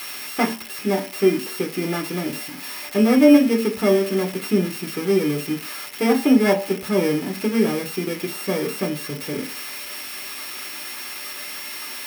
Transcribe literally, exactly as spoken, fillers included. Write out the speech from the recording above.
Not food fit the imagination. And they may give the poet an opportunity for realism, they often grab the poem as the reality that is so essential to it.